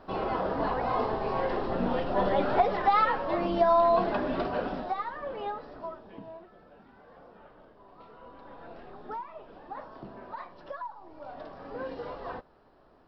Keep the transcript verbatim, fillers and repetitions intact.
Is that real? Is that a real scorpion? Wait, let's let's go.